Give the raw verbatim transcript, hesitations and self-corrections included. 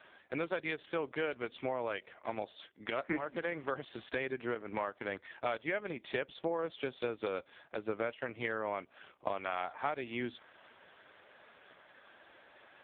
And those ideas feel good, but it's more like almost gut marketing versus data-driven marketing. Uh, do you have any tips for us, just as a as a veteran here, on on uh, how to use